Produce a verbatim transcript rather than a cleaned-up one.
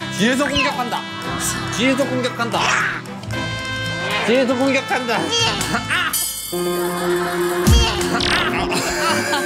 뒤에서 공격한다. 뒤에서 공격한다. 뒤에서 공격한다.